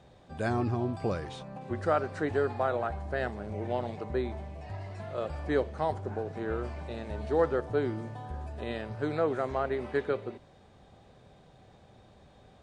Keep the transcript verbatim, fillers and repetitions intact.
Down Home Place. We try to treat everybody like family. We want them to be uh, feel comfortable here and enjoy their food. And who knows, I might even pick up a